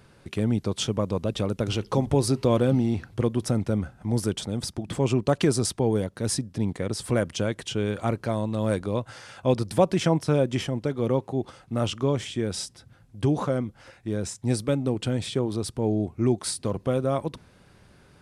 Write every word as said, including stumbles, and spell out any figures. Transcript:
I to trzeba dodać, ale także kompozytorem i producentem muzycznym. Współtworzył takie zespoły jak Acid Drinkers, Flapjack czy Arca Noego. Od dwa tysiące dziesiątego roku nasz gość jest duchem, jest niezbędną częścią zespołu Lux Torpeda. Od